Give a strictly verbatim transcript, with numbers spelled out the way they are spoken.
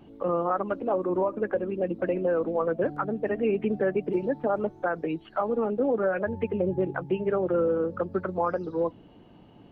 ஆரம்பத்தில் அவர் உருவாக்குற கருவியின் அடிப்படையில உருவானது. அதன் பிறகு எயிட்டீன் தேர்ட்டி த்ரீல சார்லஸ் பேபேஜ் அவர் வந்து ஒரு அனலிட்டிக்கல் என்ஜின் அப்படிங்கிற ஒரு கம்ப்யூட்டர் மாடல் உருவாக்கு